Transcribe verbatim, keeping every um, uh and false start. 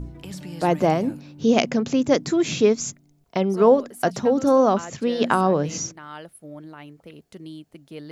By then, he had completed two shifts and wrote a total of three hours.